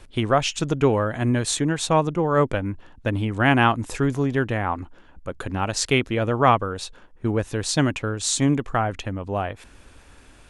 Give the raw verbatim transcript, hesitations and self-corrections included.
He rushed to the door, and no sooner saw the door open than he ran out and threw the leader down, but could not escape the other robbers, who with their scimitars soon deprived him of life.